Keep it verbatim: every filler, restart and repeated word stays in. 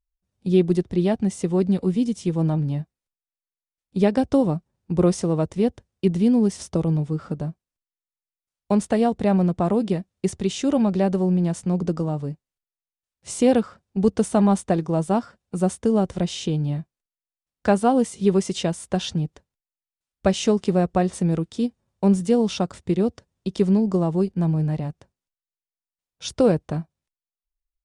Ей будет приятно сегодня увидеть его на мне. «Я готова», – бросила в ответ и двинулась в сторону выхода. Он стоял прямо на пороге и с прищуром оглядывал меня с ног до головы. В серых, будто сама сталь глазах, застыло отвращение. Казалось, его сейчас стошнит. Пощелкивая пальцами руки, он сделал шаг вперед и кивнул головой на мой наряд. «Что это?»